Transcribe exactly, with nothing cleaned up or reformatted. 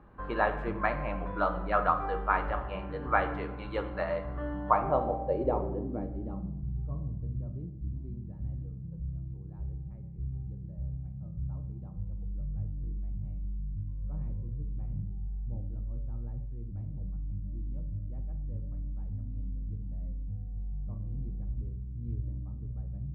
khi livestream bán hàng một lần dao động từ vài trăm ngàn đến vài triệu nhân dân tệ, khoảng hơn một tỷ đồng đến vài tỷ đồng. Có nguồn tin cho biết diễn viên Dạ Nải Lượng từng nhận thù lao đến hai triệu nhân dân tệ, khoảng hơn sáu tỷ đồng trong một lần livestream bán hàng. Có hai phương thức bán, một là ngôi sao livestream bán một mặt hàng duy nhất, giá cát xê khoảng vài trăm ngàn nhân dân tệ. Còn những dịp đặc biệt, nhiều sản phẩm được bày bán